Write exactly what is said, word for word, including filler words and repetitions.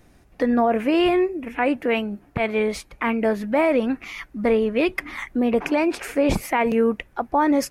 The Norwegian right-wing terrorist Anders Behring Breivik made a clenched fist salute upon his